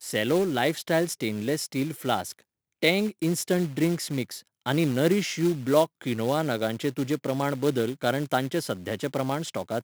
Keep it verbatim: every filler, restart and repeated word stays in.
Cello lifestyle stainless steel flask, Tang instant drink mix आनी nourish you black quinoa नगांचें तुजें प्रमाण बदल कारण तांचें सद्याचें प्रमाण स्टॉकांत